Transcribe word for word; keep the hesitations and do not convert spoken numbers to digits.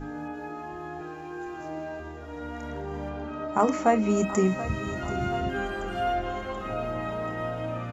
Алфавиты.